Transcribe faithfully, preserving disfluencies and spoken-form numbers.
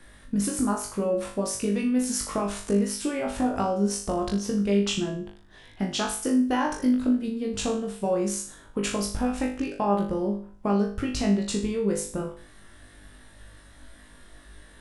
Missus Musgrove was giving Missus Croft the history of her eldest daughter's engagement, and just in that inconvenient tone of voice, which was perfectly audible while it pretended to be a whisper.